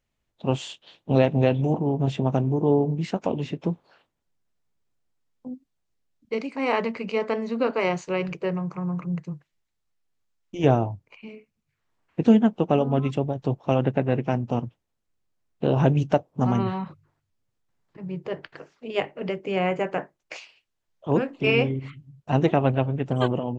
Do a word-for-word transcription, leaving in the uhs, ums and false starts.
Terus ngeliat-ngeliat burung, ngasih makan burung, bisa kok di situ. Jadi kayak ada kegiatan juga kayak selain kita nongkrong-nongkrong gitu. Iya, Oke. itu enak tuh kalau mau Oh, dicoba tuh, kalau dekat dari kantor. Ke Habitat namanya. oh, habitat. Iya, udah ya catat. Oke, Oke. nanti kapan-kapan kita ngobrol